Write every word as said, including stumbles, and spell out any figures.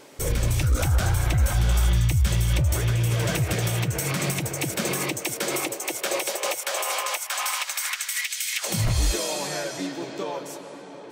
We don't have evil thoughts.